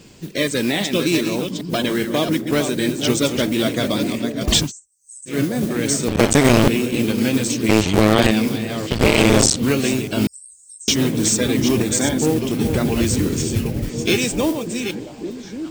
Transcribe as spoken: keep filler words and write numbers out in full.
as a national hero by the Republic President Joseph Kabila Kabange. Remember, so particularly in the ministry where I am, it is really a mission to set a good example to the Congolese youth. It is no